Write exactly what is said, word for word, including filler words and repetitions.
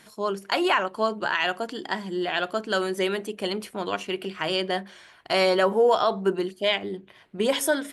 خالص. اي علاقات بقى، علاقات الاهل، علاقات لو زي ما انتي اتكلمتي في موضوع شريك الحياة ده، آه لو هو اب بالفعل، بيحصل